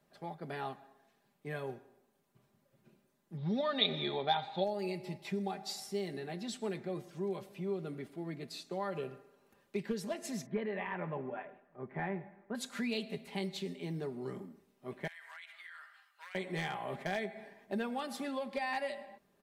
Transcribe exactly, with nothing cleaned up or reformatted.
talk about, you know, warning you about falling into too much sin. And I just want to go through a few of them before we get started, because let's just get it out of the way, okay? Let's create the tension in the room, okay? Right here, right now, okay? And then once we look at it,